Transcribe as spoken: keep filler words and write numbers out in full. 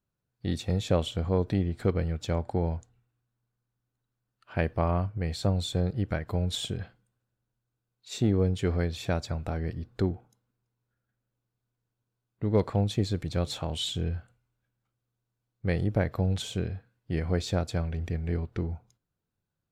以前小时候地理课本有教过，海拔每上升一百公尺，气温就会下降大约一度。如果空气是比较潮湿，每一百公尺也会下降 零点六度。